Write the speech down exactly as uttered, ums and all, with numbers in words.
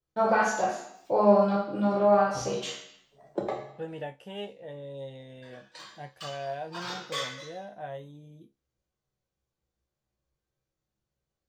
no gastas o no, no lo has hecho. Pues mira que eh, acá, al menos en Colombia, hay